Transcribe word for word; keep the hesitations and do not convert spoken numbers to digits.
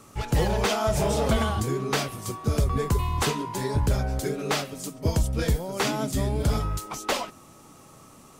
All eyes on me. Live the life as a thug nigga till the day I die. Live the life as a boss player. All eyes on me. I started